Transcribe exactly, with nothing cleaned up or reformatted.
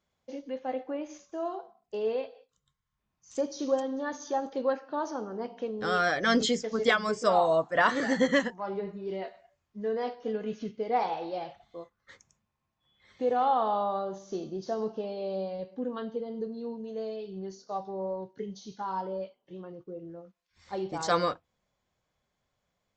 Potrebbe fare questo e se ci guadagnassi anche qualcosa non è che mi No, non ci sputiamo dispiacerebbe sopra. troppo, cioè voglio dire, non è che lo rifiuterei, ecco. Però sì, diciamo che pur mantenendomi umile, il mio scopo principale rimane quello, aiutare. Diciamo,